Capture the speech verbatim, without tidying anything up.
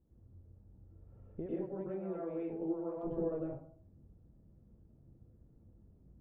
If we're bringing our weight over onto our left